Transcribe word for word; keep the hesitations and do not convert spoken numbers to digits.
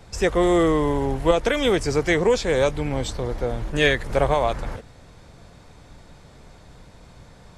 Яку ви отримуєте за ті гроші, я думаю, що це не дороговато.